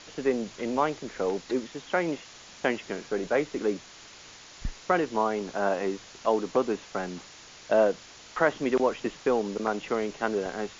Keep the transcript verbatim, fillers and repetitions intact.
in, in mind control, it was a strange, strange occurrence really. Basically, a friend of mine, uh, his older brother's friend, uh, pressed me to watch this film, The Manchurian Candidate, and it's